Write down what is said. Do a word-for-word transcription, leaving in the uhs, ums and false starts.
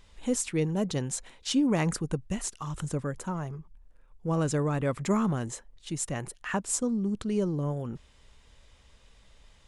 history, and legends, she ranks with the best authors of her time. While as a writer of dramas, she stands absolutely alone.